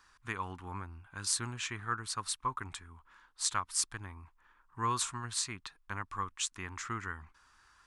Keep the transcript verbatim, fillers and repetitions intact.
The old woman, as soon as she heard herself spoken to, stopped spinning, rose from her seat, and approached the intruder.